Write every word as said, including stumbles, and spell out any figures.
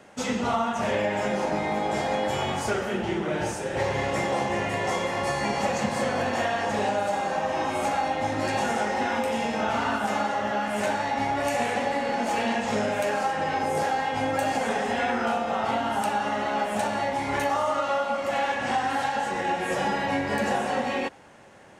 Surfing U S A. Catch him surfing at